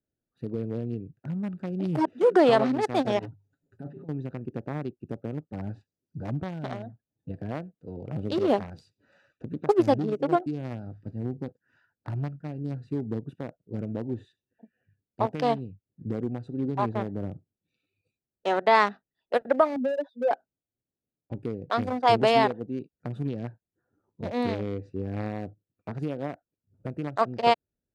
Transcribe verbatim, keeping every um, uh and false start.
Saya goyang-goyangin, "Aman Kak ini." Kuat juga ya Kalau magnetnya misalkan ya? ya tapi kalau misalkan kita tarik, kita pengen lepas, Heeh. gampang, ya kan? Tuh langsung Iya. kelepas. Tapi pas Kok bisa nyambung gitu, kuat Bang? dia, pas nyambung kuat, "Aman Kak ini hasil bagus Pak, barang bagus." Pakai Oke. nih, baru masuk juga nih Oke. saya barang. Ya udah, ya udah Bang, beres dua. Oke, nih Langsung saya lunas dua bayar. berarti langsung ya? Mhm. Oke siap. Makasih ya Kak, nanti langsung Oke.